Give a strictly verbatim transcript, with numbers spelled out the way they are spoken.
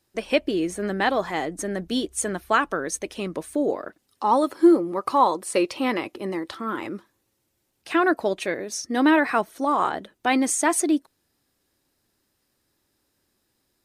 The hippies and the metalheads and the beats and the flappers that came before, all of whom were called satanic in their time. Countercultures, no matter how flawed, by necessity